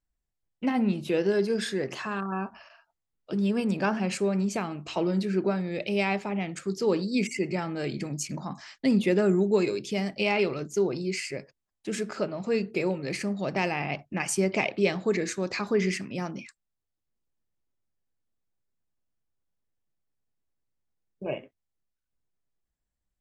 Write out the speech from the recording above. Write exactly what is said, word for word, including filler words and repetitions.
那你觉得就是它，呃因为你刚才说你想讨论就是关于 A I 发展出自我意识这样的一种情况，那你觉得如果有一天 A I 有了自我意识，就是可能会给我们的生活带来哪些改变，或者说它会是什么样的呀？对，